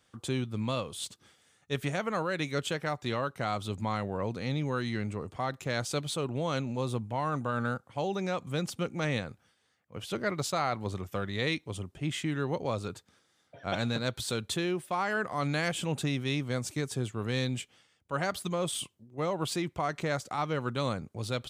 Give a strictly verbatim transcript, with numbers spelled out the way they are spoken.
to the most. If you haven't already, go check out the archives of My World anywhere you enjoy podcasts. Episode one was a barn burner holding up Vince McMahon. We've still got to decide, was it a thirty-eight? Was it a pea shooter? What was it? Uh, and then episode two, fired on national T V, Vince gets his revenge. Perhaps the most well-received podcast I've ever done was episode